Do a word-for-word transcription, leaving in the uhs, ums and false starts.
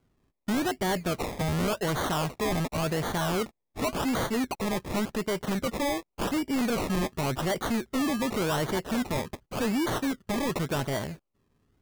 Either bed that's firmer or softer on either side helps you sleep at a comfortable temperature. Sleeping this smartwatch lets you individualize your comfort, so you sleep better together.